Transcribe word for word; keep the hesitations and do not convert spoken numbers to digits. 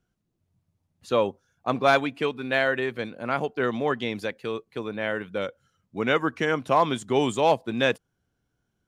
So I'm glad we killed the narrative, and, and I hope there are more games that kill kill the narrative that whenever Cam Thomas goes off, the Nets